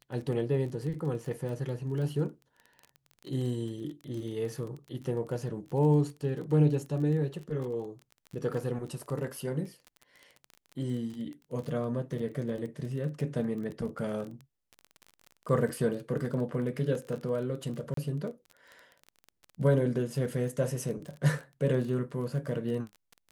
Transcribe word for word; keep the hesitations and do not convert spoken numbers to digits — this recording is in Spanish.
al túnel de viento, sí, como al C F a hacer la simulación. Y, y eso, y tengo que hacer un póster. Bueno, ya está medio hecho, pero me toca hacer muchas correcciones. Y otra materia que es la electricidad, que también me toca correcciones, porque como ponle que ya está todo al ochenta por ciento. Bueno, el del C F está a sesenta, pero yo lo puedo sacar bien.